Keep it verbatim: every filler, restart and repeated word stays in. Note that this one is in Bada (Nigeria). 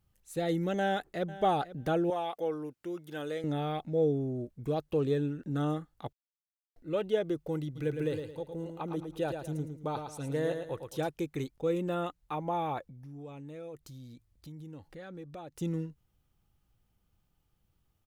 Sai mana eba dalua koloto gina lenga mou juatol yel na lodia be kondi bleble kokun amekia tinukba sange otia kekri koina ama juaneo ti tingino ke ameba tinu